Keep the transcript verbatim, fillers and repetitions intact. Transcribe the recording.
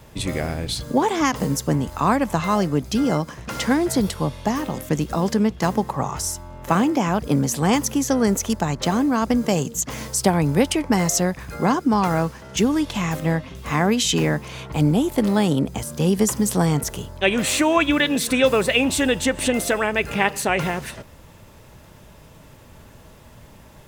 You guys. What happens when the art of the Hollywood deal turns into a battle for the ultimate double cross? Find out in Miss Lansky-Zelinsky by John Robin Bates, starring Richard Masur, Rob Morrow, Julie Kavner, Harry Shearer, and Nathan Lane as Davis Mislansky. Are you sure you didn't steal those ancient Egyptian ceramic cats I have?